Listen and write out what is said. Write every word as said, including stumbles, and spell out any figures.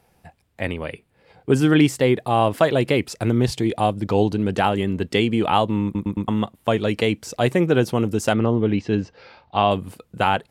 Anyway, it was the release date of Fight Like Apes and the Mystery of the Golden Medallion, the debut album um, Fight Like Apes. I think that it's one of the seminal releases of that